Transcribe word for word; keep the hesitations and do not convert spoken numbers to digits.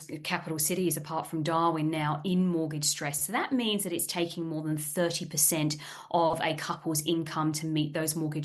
capital cities apart from Darwin now in mortgage stress. So that means that it's taking more than thirty percent of a couple's income to meet those mortgage